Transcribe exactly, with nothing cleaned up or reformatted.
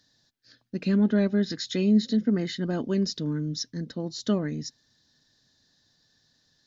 The camel drivers exchanged information about windstorms and told stories.